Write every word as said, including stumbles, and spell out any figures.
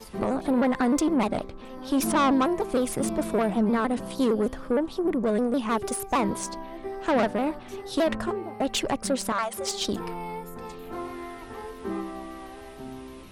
And when Undine met it, he saw among the faces before him not a few with whom he would willingly have dispensed. However, he had come there to exercise his cheek.